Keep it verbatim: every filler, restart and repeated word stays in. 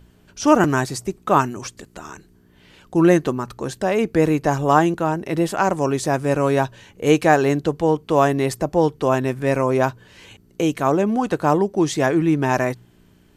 Suoranaisesti kannustetaan. Kun lentomatkoista ei peritä lainkaan edes arvonlisäveroja eikä lentopolttoaineesta polttoaineveroja, eikä ole muitakaan lukuisia ylimääräisiä